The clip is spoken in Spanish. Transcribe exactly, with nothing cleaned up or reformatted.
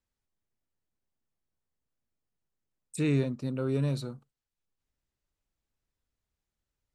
Sí, entiendo bien eso.